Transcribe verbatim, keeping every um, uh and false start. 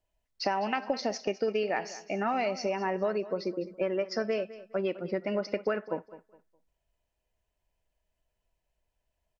O sea, una cosa es que tú digas, ¿no? Eh, se llama el body positive, el hecho de, oye, pues yo tengo este cuerpo